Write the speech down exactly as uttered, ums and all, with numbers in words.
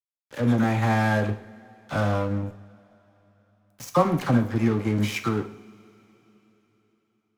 and then I had um, some kind of video game shirt